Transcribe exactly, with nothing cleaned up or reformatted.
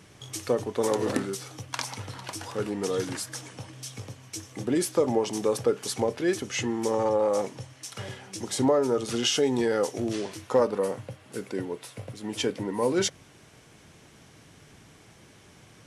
Так вот она выглядит. Входимый радист. Блистер можно достать, посмотреть. В общем, максимальное разрешение у кадра этой вот замечательной малышки